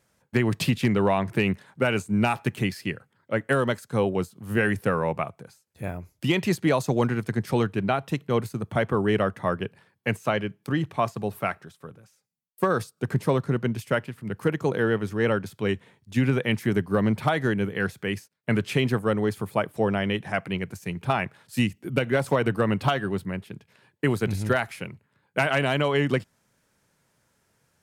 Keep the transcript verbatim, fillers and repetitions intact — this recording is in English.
they were teaching the wrong thing. That is not the case here. Like Aeromexico was very thorough about this. Yeah. The N T S B also wondered if the controller did not take notice of the Piper radar target and cited three possible factors for this. First, the controller could have been distracted from the critical area of his radar display due to the entry of the Grumman Tiger into the airspace and the change of runways for Flight four ninety-eight happening at the same time. See, that's why the Grumman Tiger was mentioned. It was a mm-hmm. distraction. I, I know, it, like,